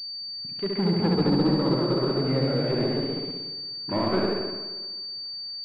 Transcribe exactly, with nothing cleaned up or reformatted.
Qu'est-ce que vous proposez dans votre quotidien, Margaret?